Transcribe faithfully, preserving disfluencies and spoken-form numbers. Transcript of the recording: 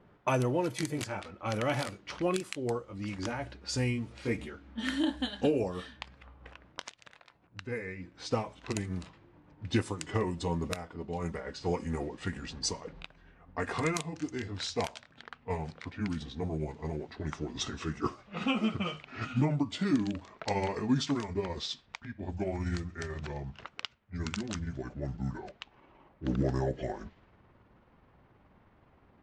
either one of two things happen. Either I have twenty-four of the exact same figure, or they stopped putting different codes on the back of the blind bags to let you know what figure's inside. I kind of hope that they have stopped, um, for two reasons. Number one, I don't want twenty-four of the same figure. Number two, uh, at least around us, people have gone in and, um, you know, you only need like one Budo or one Alpine.